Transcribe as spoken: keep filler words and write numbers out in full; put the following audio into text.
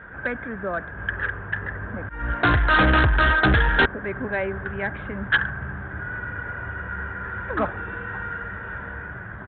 पेट resort. तो देखो guys reaction.